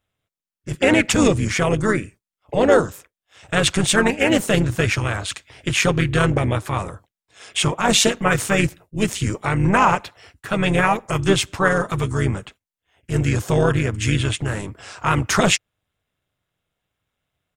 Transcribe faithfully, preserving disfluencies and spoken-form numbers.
If any two of you shall agree on earth as concerning anything that they shall ask, it shall be done by my Father. So I set my faith with you. I'm not coming out of this prayer of agreement in the authority of Jesus' name. I'm trusting